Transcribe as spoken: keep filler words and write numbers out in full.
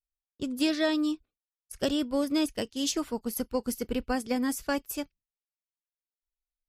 «И где же они? Скорее бы узнать, какие еще фокусы-покусы припас для нас Фатти».